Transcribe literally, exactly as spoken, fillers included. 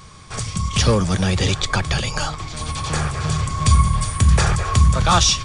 छोड़ वरना इधर ही काट डालेगा। प्रकाश